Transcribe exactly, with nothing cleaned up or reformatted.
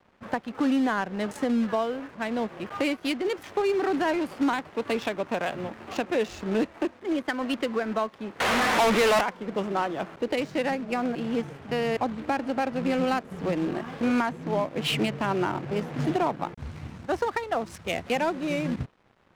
Taki kulinarny symbol Hajnówki. To jest jedyny w swoim rodzaju smak tutejszego terenu. Przepyszny, niesamowity, głęboki, o wielorakich doznaniach. Tutejszy region jest od bardzo, bardzo wielu lat słynny. Masło, śmietana jest zdrowa. To są hajnowskie pierogi.